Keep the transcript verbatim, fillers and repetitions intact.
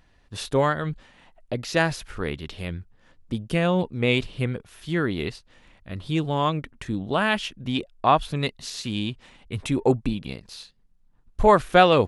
The storm exasperated him. The gale made him furious, and he longed to lash the obstinate sea into obedience. "Poor fellow!"